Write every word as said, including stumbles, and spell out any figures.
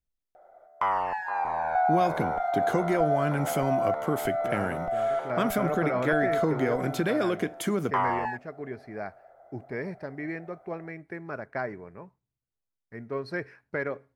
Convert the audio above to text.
Welcome to Cogill Wine and Film, A Perfect Pairing. I'm film critic Gary Cogill, and today I look at two of the... Que me dio mucha curiosidad. Ustedes están viviendo actualmente en Maracaibo, ¿no? Entonces, pero